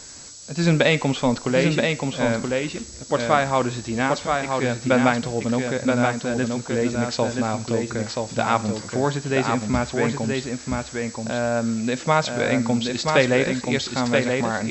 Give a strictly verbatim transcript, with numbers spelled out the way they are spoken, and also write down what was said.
Het is een bijeenkomst van het college. Het is een bijeenkomst van het college. De portefeuillehouder zit hiernaast. Ik ben Wijnterhof en ook inderdaad lid van het college. En ik zal vanavond ook de avond voorzitten deze informatiebijeenkomst. De informatiebijeenkomst is tweeledig. Eerst gaan we zeg maar